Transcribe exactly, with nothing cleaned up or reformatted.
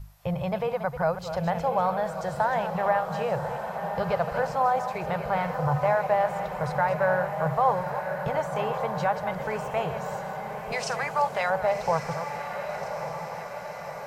An innovative approach to mental wellness designed around you. You'll get a personalized treatment plan from a therapist, prescriber, or both in a safe and judgment-free space. Your Cerebral therapist or